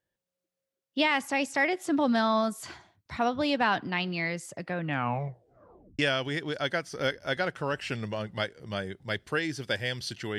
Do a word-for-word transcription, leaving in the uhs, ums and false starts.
Yeah, so I started Simple Mills probably about nine years ago now. Yeah, we, we I got uh, I got a correction among my my my praise of the ham situation